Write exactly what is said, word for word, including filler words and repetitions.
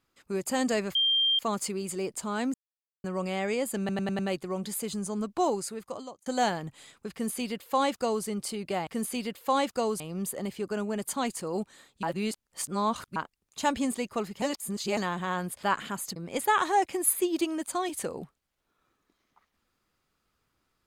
We were turned over far too easily at times, in the wrong areas, and made the wrong decisions on the ball, so we've got a lot to learn. We've conceded five goals in two games, conceded five goals in games, and if you're going to win a title, you Champions League qualifications in our hands, that has to be. Is that her conceding the title?